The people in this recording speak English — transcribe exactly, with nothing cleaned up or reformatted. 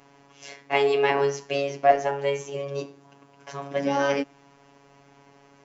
I need my own space, but sometimes you need company. Yeah.